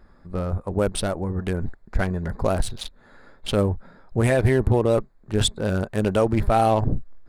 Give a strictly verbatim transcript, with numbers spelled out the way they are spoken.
a, a website where we're doing training or classes. So we have here pulled up just uh, an Adobe file